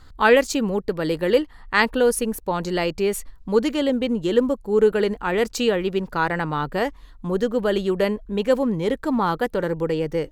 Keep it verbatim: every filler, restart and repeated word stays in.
அழற்சி மூட்டுவலிகளில், ankylosing spondylitis, முதுகெலும்பின் எலும்புக்கூறுகளின் அழற்சி அழிவின் காரணமாக முதுகுவலியுடன் மிகவும் நெருக்கமாக தொடர்புடையது.